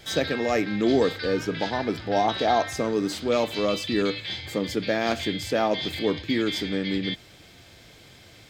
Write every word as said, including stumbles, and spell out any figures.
Second light north as the Bahamas block out some of the swell for us here from Sebastian south before Pierce and then even